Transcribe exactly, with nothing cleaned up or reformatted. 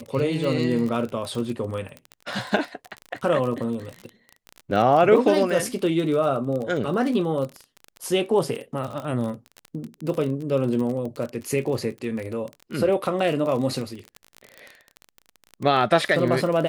これ以上のゲームがあるとは正直思えない。から俺このゲームやってる。なるほどね。ローグライクが好きというよりは、もう、あまりにも杖構成、まあ、あの、どこにどの呪文を置くかって杖構成って言うんだけど、うん、それを考えるのが面白すぎる。まあ確かにその場その場で